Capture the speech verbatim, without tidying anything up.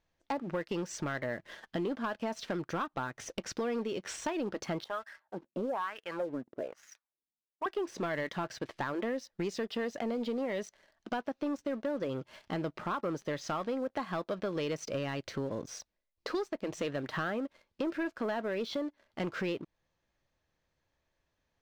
at Working Smarter, a new podcast from Dropbox exploring the exciting potential of A I in the workplace. Working Smarter talks with founders, researchers, and engineers about the things they're building and the problems they're solving with the help of the latest A I tools. Tools that can save them time, improve collaboration, and create